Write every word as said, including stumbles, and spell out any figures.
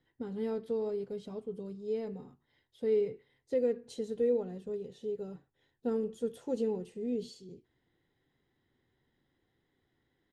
马上要做一个小组作业嘛，所以这个其实对于我来说也是一个让就促进我去预习。